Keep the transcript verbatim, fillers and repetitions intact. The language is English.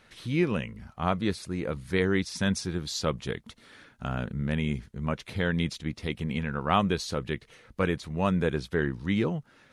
Healing, obviously a very sensitive subject. Uh, many, much care needs to be taken in and around this subject, but it's one that is very real.